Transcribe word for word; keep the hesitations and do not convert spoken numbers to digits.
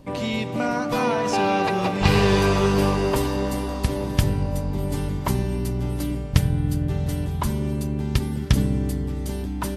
Keep my eyes off of